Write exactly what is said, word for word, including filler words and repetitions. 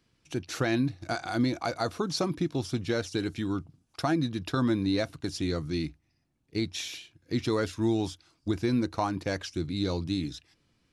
The trend. I mean, I, I've heard some people suggest that if you were trying to determine the efficacy of the H, HOS rules within the context of E L Ds,